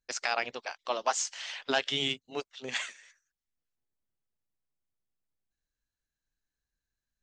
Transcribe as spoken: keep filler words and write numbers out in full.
sekarang itu Kak. Kalau pas lagi mood nih.